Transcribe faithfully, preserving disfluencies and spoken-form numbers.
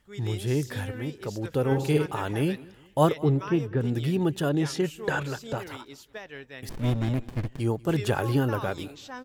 मुझे घर में कबूतरों के आने और उनके गंदगी मचाने से डर लगता था, इसलिए मैंने खिड़कियों पर जालियाँ लगा दीं।